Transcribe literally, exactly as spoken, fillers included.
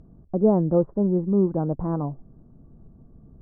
Again, those fingers moved on the panel.